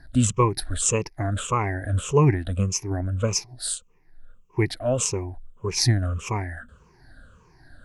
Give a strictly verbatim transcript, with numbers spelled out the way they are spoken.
These boats were set on fire and floated against the Roman vessels, which also were soon on fire.